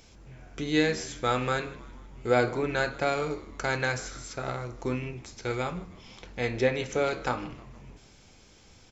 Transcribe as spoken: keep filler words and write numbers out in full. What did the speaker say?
P S Raman Ragunathar Kanagasuntheram and Jennifer Tham